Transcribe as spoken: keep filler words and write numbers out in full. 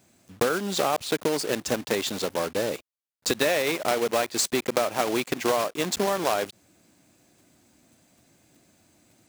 Burdens, obstacles, and temptations of our day. Today, I would like to speak about how we can draw into our lives